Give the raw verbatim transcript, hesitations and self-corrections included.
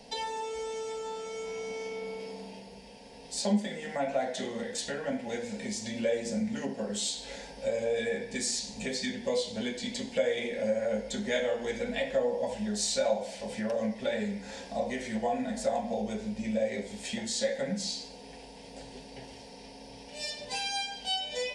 Something you might like to experiment with is delays and loopers. Uh, this gives you the possibility to play uh, together with an echo of yourself, of your own playing. I'll give you one example with a delay of a few seconds.